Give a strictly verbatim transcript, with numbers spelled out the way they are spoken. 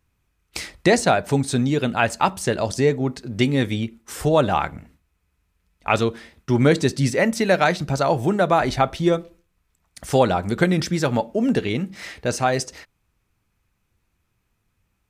Deshalb funktionieren als Upsell auch sehr gut Dinge wie Vorlagen. Also du möchtest dieses Endziel erreichen, pass auf, wunderbar, ich habe hier Vorlagen. Wir können den Spieß auch mal umdrehen, das heißt,